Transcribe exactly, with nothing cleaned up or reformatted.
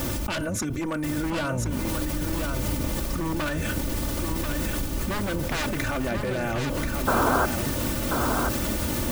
อ่านหนังสือพิมพ์วันนี้หรือยังหนังสือพิมพ์วันนี้หรือยังรู้ไหมรู้ไหมว่ามันกลายเป็นข่าวใหญ่ไปแล้ว